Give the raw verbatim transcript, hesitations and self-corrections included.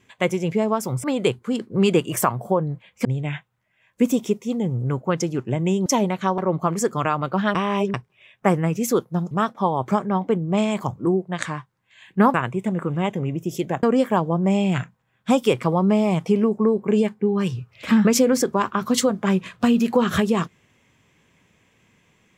แต่จริงๆพี่ว่าสงสัยมีเด็กผู้มีเด็กอีกสองคนนี้นะวิธีคิดที่หนึ่งหนูควรจะหยุดและนิ่งใจนะคะว่ารวมความรู้สึกของเรามันก็ห้ามได้แต่ในที่สุดน้องมากพอเพราะน้องเป็นแม่ของลูกนะคะน้องการที่ทำให้คุณแม่ถึงมีวิธีคิดแบบเรียกเราว่าแม่ให้เกียรติคำว่าแม่ที่ลูกๆเรียกด้วยไม่ใช่รู้สึกว่าอ่ะเขาชวนไปไปดีกว่าค่ะอยาก